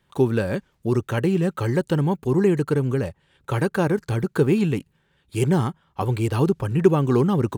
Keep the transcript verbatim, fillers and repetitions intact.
மாஸ்கோவ்ல ஒரு கடையில கள்ளத்தனமா பொருள எடுக்கறவங்கள கடைக்காரர் தடுக்கவே இல்லை, ஏன்னா அவங்க ஏதாவது பண்ணிடுவாங்களோன்னு அவருக்கு